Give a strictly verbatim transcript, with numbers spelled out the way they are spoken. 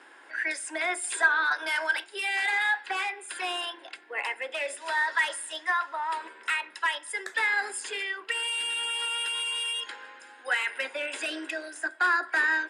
Christmas song, I wanna get up and sing. Wherever there's love, I sing along and find some bells to ring. Wherever there's angels up above,